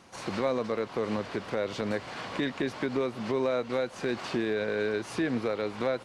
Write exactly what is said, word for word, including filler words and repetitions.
Два лабораторно підтверджених. Кількість підозр була двадцять сім, зараз двадцять.